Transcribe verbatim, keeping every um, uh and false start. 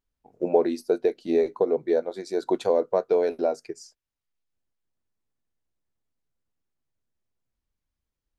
humoristas de aquí de Colombia. No sé si has escuchado al Pato Velázquez.